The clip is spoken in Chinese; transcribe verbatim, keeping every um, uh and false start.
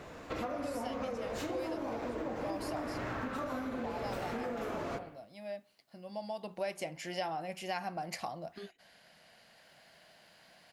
在面前挥的话要小心，拔到了重的，因为很多猫猫都不爱剪指甲嘛，那个指甲还蛮长的。